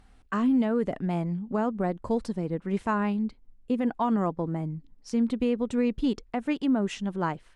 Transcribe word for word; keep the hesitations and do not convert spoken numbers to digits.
I know that men, well-bred, cultivated, refined, even honorable men, seem to be able to repeat every emotion of life.